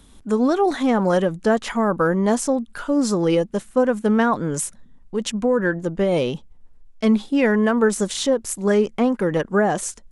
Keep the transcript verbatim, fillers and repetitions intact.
The little hamlet of Dutch Harbor nestled cozily at the foot of the mountains which bordered the bay, and here numbers of ships lay anchored at rest.